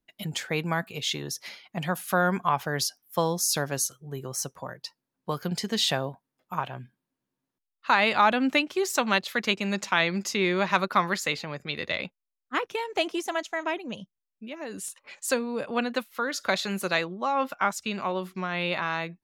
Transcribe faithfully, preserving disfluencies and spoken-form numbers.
and trademark issues, and her firm offers full-service legal support. Welcome to the show, Autumn. Hi, Autumn. Thank you so much for taking the time to have a conversation with me today. Hi, Kim. Thank you so much for inviting me. Yes. So one of the first questions that I love asking all of my uh,